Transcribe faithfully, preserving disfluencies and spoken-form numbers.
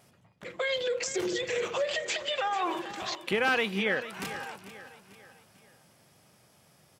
I can pick it up! Get out of here!